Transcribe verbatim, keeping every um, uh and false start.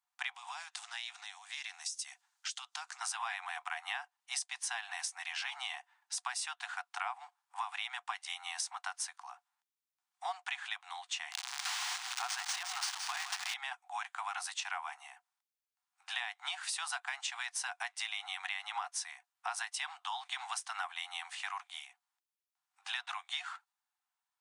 пребывают в наивной уверенности, что так называемая броня и специальное снаряжение спасет их от травм во время падения с мотоцикла. Он прихлебнул чай. А затем наступает время горького разочарования. Для одних все заканчивается отделением реанимации, а затем долгим восстановлением в хирургии. Для других